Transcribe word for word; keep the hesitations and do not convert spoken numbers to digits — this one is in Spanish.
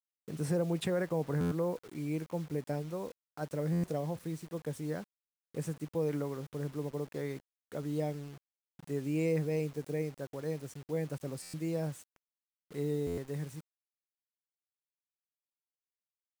Entonces era muy chévere como por ejemplo ir completando a través del trabajo físico que hacía ese tipo de logros. Por ejemplo, me acuerdo que habían de diez, veinte, treinta, cuarenta, cincuenta, hasta los cien días eh, de ejercicio